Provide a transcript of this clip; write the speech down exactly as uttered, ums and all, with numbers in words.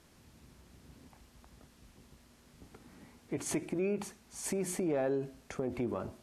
It secretes C C L twenty-one.